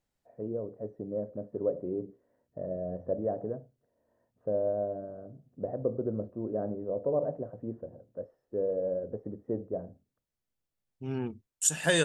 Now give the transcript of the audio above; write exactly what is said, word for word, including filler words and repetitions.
صحية، وتحس إن هي في نفس الوقت إيه، آه سريعة كده. فبحب البيض المسلوق، يعني يعتبر أكلة خفيفة بس آه بس بتسد يعني. امم صحيه